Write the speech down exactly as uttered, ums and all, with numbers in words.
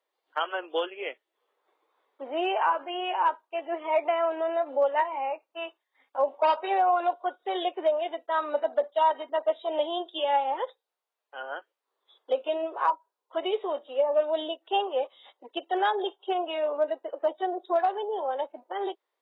हाँ मैम बोलिए। जी अभी आपके जो हेड है उन्होंने बोला है कि कॉपी में वो लोग खुद से लिख देंगे जितना मतलब बच्चा जितना क्वेश्चन नहीं किया है। हाँ। लेकिन आप खुद ही सोचिए अगर वो लिखेंगे कितना लिखेंगे, मतलब क्वेश्चन तो छोड़ा भी नहीं हुआ ना, कितना लिख